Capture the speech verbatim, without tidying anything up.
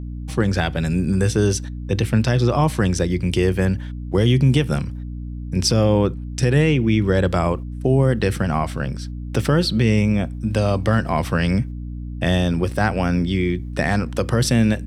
offerings happen. And this is the different types of offerings that you can give and where you can give them. And so today we read about four different offerings. The first being the burnt offering. And with that one, you the, the person